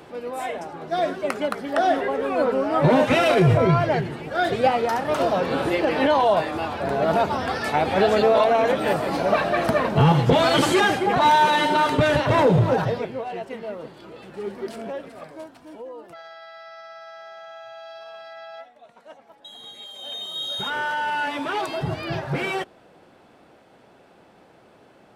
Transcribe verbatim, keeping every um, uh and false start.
Iya, ya, no. Apa dia maniwala rin? A ball shot by number two. Time out.